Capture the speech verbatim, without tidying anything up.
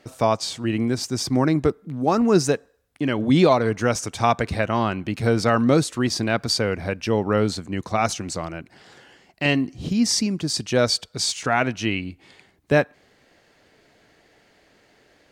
thoughts reading this this morning, but one was that, you know, we ought to address the topic head on because our most recent episode had Joel Rose of New Classrooms on it. And he seemed to suggest a strategy that